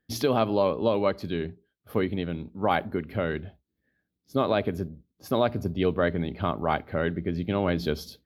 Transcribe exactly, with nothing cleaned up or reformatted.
you still have a lot, a lot of work to do before you can even write good code. It's not like it's a, it's not like it's a deal breaker that you can't write code, because you can always just